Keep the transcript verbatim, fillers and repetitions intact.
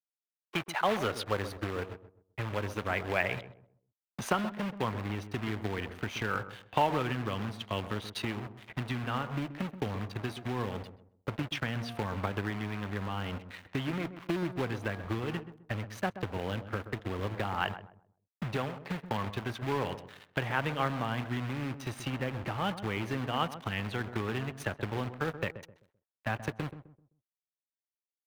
He tells us what is good and what is the right way. Some conformity is to be avoided for sure. Paul wrote in Romans twelve, verse two, "And do not be conformed to this world, but be transformed by the renewing of your mind, that you may prove what is that good and acceptable and perfect will of God." Don't conform to this world, but having our mind renewed to see that God's ways and God's plans are good and acceptable and perfect. That's a